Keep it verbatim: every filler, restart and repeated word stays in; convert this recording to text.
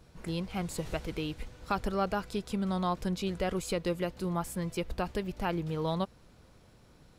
həmsöhbəti deyib. Xatırladaq ki, iki min on altıncı ildə Rusiya Dövlət Dumasının deputatı Vitaliy Milonov